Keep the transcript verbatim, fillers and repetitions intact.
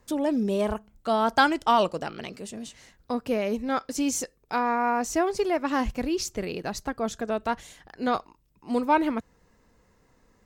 sulle merkkaa? Tää on nyt alku tämmönen kysymys. Okei, okay, no siis äh, se on silleen vähän ehkä ristiriitasta, koska tota, no mun vanhemmat